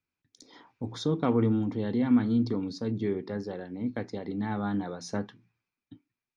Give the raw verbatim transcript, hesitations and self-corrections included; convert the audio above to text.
Okusooka buli muntu yali amanyi nti omusajja oyo tazaala naye kati alina abaana basatu.